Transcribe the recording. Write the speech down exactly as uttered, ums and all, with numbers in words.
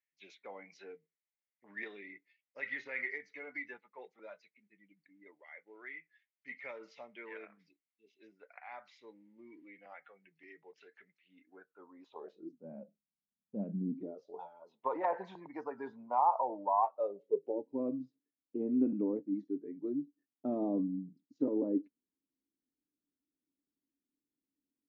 just going to really, like you're saying, it's going to be difficult for that to continue to be a rivalry because Sunderland yeah. just is absolutely not going to be able to compete with the resources that that Newcastle has. But yeah, it's interesting because like there's not a lot of football clubs in the northeast of England. Um, so like